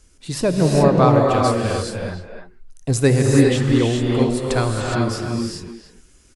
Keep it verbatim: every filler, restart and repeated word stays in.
She said no more about it just then, as they had reached the old ghost town of Deuces.